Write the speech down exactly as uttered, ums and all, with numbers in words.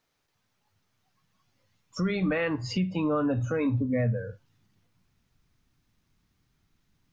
Three men sitting on a train together.